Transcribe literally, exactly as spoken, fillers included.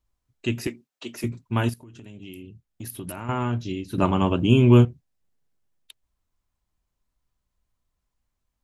O que que você, que que você mais curte além de estudar, de estudar uma nova língua?